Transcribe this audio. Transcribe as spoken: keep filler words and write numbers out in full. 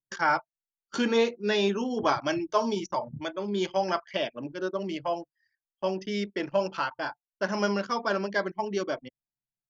ครับ คือใน ในรูปอะมันต้องมี สอง มันต้องมีห้องรับแขก แล้วมันก็จะต้องมีห้อง ห้องที่เป็นห้องพักอะ แต่ทำไมมันเข้าไปแล้วมันกลายเป็นห้องเดียวแบบนี้?